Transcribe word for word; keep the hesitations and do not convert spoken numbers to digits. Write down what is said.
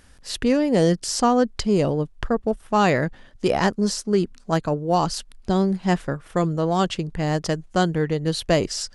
Spewing a solid tail of purple fire, the Atlas leaped like a wasp-stung heifer from the launching pads and thundered into space.